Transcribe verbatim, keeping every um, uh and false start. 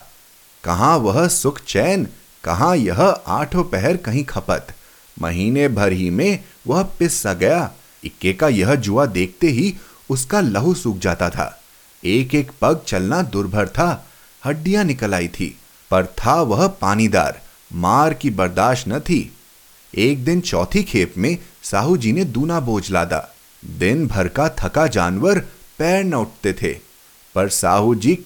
कहाँ वह सुख चैन, कहाँ यह आठों पहर कहीं खपत। महीने भर ही में वह पिस सा गया। इक्के का यह जुआ देखते ही उसका लहू सूख जाता था। एक एक पग चलना दुर्भर था, हड्डियां निकल आई थी, पर था वह पानीदार, मार की बर्दाश्त न थी। एक दिन चौथी खेप में साहू जी ने दूना बोझ लादा। दिन भर का थका जानवर पैर न उठते थे, पर साहू जी